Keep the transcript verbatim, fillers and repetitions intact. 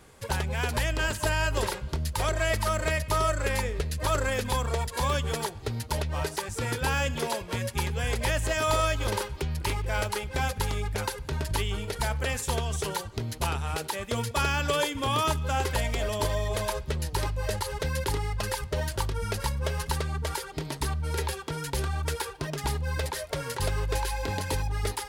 Están amenazados, corre, corre, corre, corre morrocoyo, no pases el año metido en ese hoyo. Brinca, brinca, brinca, brinca presoso, bájate de un palo y móntate en el otro.